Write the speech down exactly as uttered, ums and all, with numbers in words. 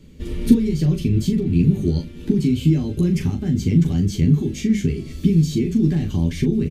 作业小艇机动灵活，不仅需要观察半潜船前后吃水，并协助带好首尾。